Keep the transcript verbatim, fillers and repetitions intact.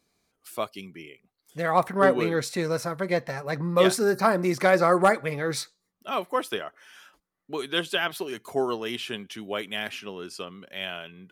fucking being. They're often right wingers too. Let's not forget that. Like most yeah. of the time, these guys are right wingers. Oh, of course they are. Well, there's absolutely a correlation to white nationalism and